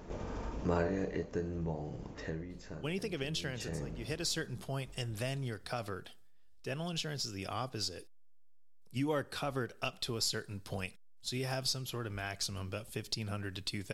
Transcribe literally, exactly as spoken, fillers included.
When you think of insurance, it's like you hit a certain point and then you're covered. Dental insurance is the opposite. You are covered up to a certain point. So you have some sort of maximum, about fifteen hundred to two